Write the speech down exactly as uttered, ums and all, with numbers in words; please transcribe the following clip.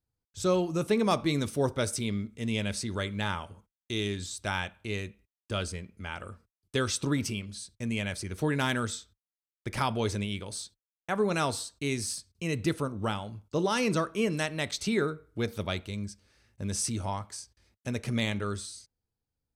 So the thing about being the fourth best team in the N F C right now is that it doesn't matter. There's three teams in the N F C, the 49ers, the Cowboys, and the Eagles. Everyone else is in a different realm. The Lions are in that next tier with the Vikings and the Seahawks and the Commanders